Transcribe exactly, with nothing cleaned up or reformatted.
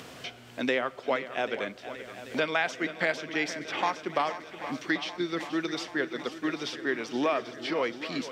and they are quite evident. And then last week, Pastor Jason talked about and preached through the fruit of the Spirit, that the fruit of the Spirit is love, joy, peace,